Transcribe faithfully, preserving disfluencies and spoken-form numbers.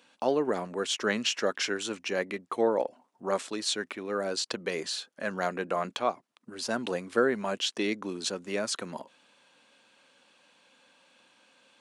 All around were strange structures of jagged coral, roughly circular as to base and rounded on top, resembling very much the igloos of the Eskimo.